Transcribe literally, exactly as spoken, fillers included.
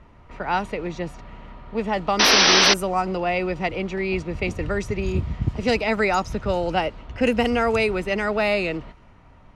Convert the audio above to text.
For us, it was just, we've had bumps and bruises along the way. We've had injuries. We've faced adversity. I feel like every obstacle that could have been in our way was in our way. And